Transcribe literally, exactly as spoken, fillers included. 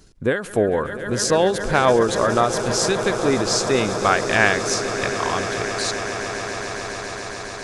Therefore, the soul's powers are not specifically distinct by acts and objects.